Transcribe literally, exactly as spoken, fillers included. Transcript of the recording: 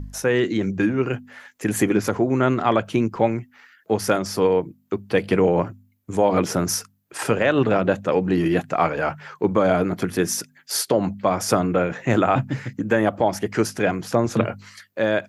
sig i en bur till civilisationen, alla King Kong. Och sen så upptäcker då varelsens föräldrar detta och blir ju jättearga och börjar naturligtvis stompa sönder hela den japanska kustremsan sådär. Eh,